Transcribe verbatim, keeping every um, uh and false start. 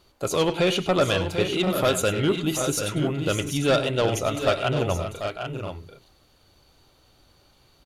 Das Europäische Parlament wird ebenfalls sein Möglichstes tun, damit dieser Änderungsantrag angenommen wird.